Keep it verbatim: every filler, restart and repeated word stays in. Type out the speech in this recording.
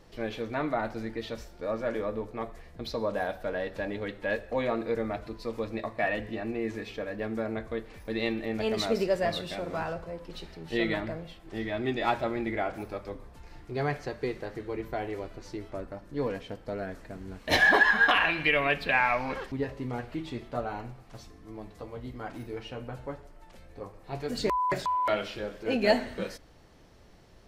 És ez nem változik, és ezt az előadóknak nem szabad elfelejteni, hogy te olyan örömet tudsz okozni akár egy ilyen nézéssel egy embernek, hogy, hogy én, én nekem Én is mindig az első sorba állok, hogy egy kicsit jusson nekem is. Igen, mindig, általában mindig rád mutatok. Igen, egyszer Péter Fibori felhívott a színpadra. Jól esett a lelkemnek. Nem bírom a csávót. Ugye ti már kicsit talán, azt mondtam, hogy így már idősebbek vagytok. Hát ez elsértő. Igen.